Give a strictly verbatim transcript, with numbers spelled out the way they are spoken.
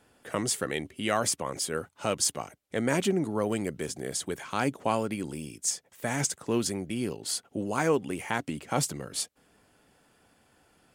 comes from N P R sponsor HubSpot. Imagine growing a business with high-quality leads, fast-closing deals, wildly happy customers,